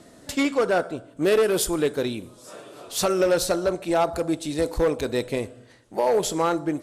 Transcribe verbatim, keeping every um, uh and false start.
ठीक हो जाती। मेरे रसूल करीम सल्लल्लाहु अलैहि वसल्लम की आप कभी चीज़ें खोल के देखें, वो उस्मान बिन